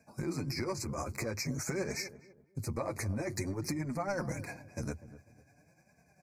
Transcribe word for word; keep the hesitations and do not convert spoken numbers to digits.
isn't just about catching fish. It's about connecting with the environment and the